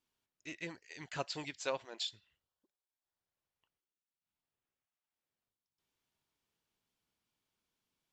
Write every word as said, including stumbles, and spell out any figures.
I- Im, im Cartoon gibt es ja auch Menschen.